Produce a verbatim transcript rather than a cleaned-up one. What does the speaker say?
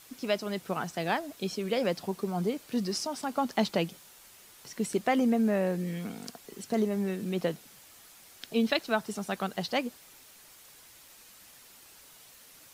qui va tourner pour Instagram et celui-là, il va te recommander plus de cent cinquante hashtags. Parce que c'est pas les mêmes, euh, c'est pas les mêmes méthodes. Et une fois que tu vas avoir tes cent cinquante hashtags,